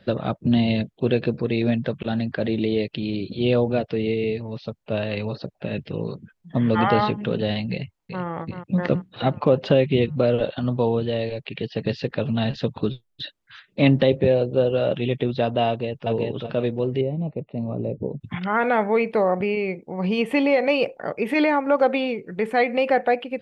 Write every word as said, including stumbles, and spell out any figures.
मतलब आपने पूरे के पूरे इवेंट तो प्लानिंग कर ही ली है कि ये होगा तो ये हो सकता है हो सकता है तो हम लोग इधर हाँ शिफ्ट हो जाएंगे। हाँ हाँ हाँ। मतलब आपको अच्छा है कि एक बार अनुभव हो जाएगा कि कैसे कैसे करना है सब कुछ। एंड टाइप पे अगर रिलेटिव ज्यादा आ गए तो उसका भी बोल दिया है ना कैटरिंग वाले को। हाँ ना, वही तो अभी, वही इसीलिए नहीं, इसीलिए हम लोग अभी डिसाइड नहीं कर पाए कि